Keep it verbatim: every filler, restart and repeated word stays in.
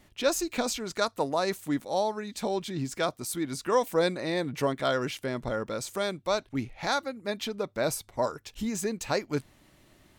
Jesse Custer's got the life. We've already told you he's got the sweetest girlfriend and a drunk Irish vampire best friend, but we haven't mentioned the best part. He's in tight with